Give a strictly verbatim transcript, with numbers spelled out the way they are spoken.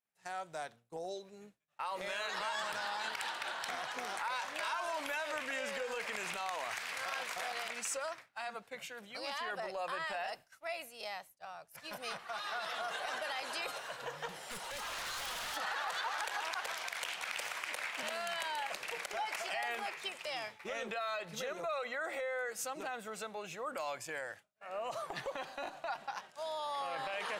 have that golden I'll hair never, going on. I, I will never be as good looking as Nala. Lisa, I have a picture of you we with your a, beloved I pet. I have a crazy-ass dog. Excuse me. But I do... uh, look, she does and, look cute there. And uh, Jimbo, your hair sometimes resembles your dog's hair. Oh. Oh. Uh, Becca,